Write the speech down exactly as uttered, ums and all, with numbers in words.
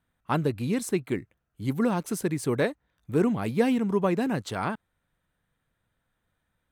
அந்த gear cycle இவ்ளோ அக்சஸரீஸோட வெறும் ஐயாயிரம் ரூபாய் தான் ஆச்சா?